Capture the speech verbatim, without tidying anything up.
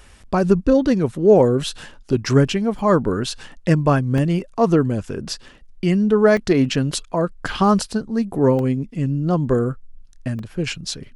by the building of wharves, the dredging of harbors, and by many other methods. Indirect agents are constantly growing in number and efficiency.